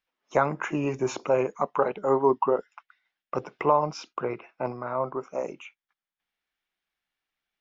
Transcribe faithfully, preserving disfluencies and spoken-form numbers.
Young trees display upright oval growth, but the plants spread and mound with age.